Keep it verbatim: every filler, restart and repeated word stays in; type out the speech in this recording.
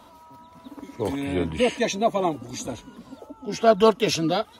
Çok güzel. dört yaşında falan bu kuşlar. Kuşlar dört yaşında.